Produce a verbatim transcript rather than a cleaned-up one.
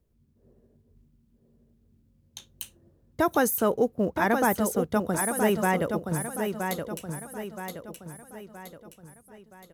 Takwas sau uku a raba ta sau takwas zai bada uku.